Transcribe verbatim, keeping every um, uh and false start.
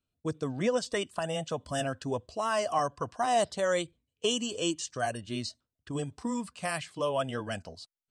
with the Real Estate Financial Planner to apply our proprietary eighty-eight strategies to improve cash flow on your rentals.